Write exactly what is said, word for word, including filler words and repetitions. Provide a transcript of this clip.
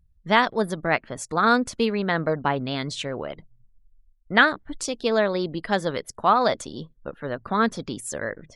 That was a breakfast long to be remembered by Nan Sherwood. Not particularly because of its quality, but for the quantity served.